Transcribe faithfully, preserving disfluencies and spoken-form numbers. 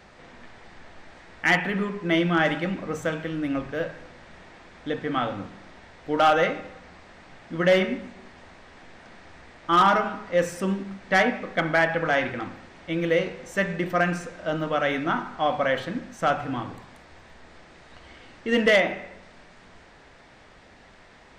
Attribute name ആയിരിക്കും റിസൾട്ടിൽ നിങ്ങൾക്ക് ലഭ്യമാകുന്നത്. കൂടാതെ ഇവിടെയും ആറും എസും ടൈപ്പ് കമ്പാറ്റബിൾ ആയിരിക്കണം, എങ്കിലേ സെറ്റ് ഡിഫറൻസ് എന്ന് പറയുന്ന ഓപ്പറേഷൻ സാധ്യമാകും. ഇതിൻ്റെ